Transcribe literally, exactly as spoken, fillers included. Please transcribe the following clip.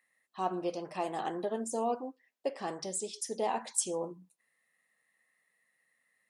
Haben wir denn keine anderen Sorgen?, bekannte sich zu der Aktion.